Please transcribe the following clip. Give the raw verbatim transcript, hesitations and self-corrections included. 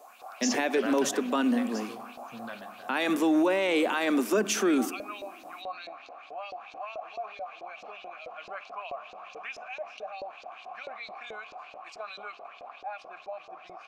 and have it most abundantly. I am the way, I am the truth. So this is actually how Jürgen Kluth is going to look after Bob the Beef